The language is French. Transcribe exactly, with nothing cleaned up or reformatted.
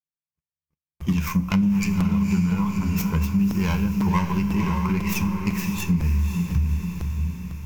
Ils font aménager dans leur demeure un espace muséal pour abriter leur collection exceptionnelle.